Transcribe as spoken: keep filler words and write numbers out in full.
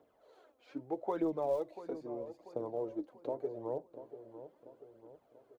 Je suis beaucoup allé au Maroc, ça c'est, c'est un endroit où je vais tout le temps quasiment.